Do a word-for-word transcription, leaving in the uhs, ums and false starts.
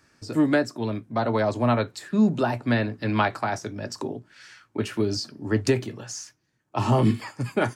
through med school. And by the way, I was one out of two black men in my class in med school, which was ridiculous. Um,